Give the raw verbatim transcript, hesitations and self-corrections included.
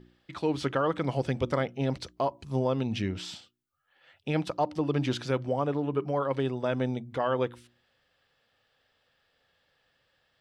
cloves of garlic and the whole thing, but then I amped up the lemon juice. Amped up the lemon juice because I wanted a little bit more of a lemon garlic.